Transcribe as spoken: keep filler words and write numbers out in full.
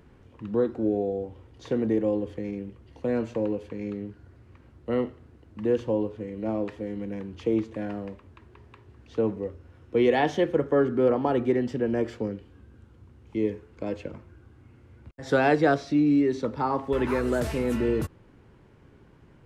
Brick Wall, Intimidate Hall of Fame, Clamps Hall of Fame, this Hall of Fame, that Hall of Fame, and then Chase Down, Silver. But yeah, that's it for the first build. I'm about to get into the next one. Yeah, got y'all. So as y'all see, it's a power forward again, left-handed.